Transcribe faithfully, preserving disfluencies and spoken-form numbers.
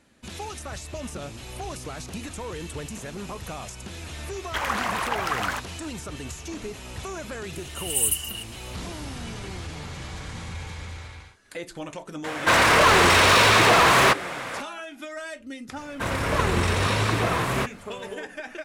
Forward slash sponsor, forward slash Gigatorium twenty-seven podcast. Fubar and Gigatorium, doing something stupid for a very good cause. It's one o'clock in the morning. Time for admin, time for admin.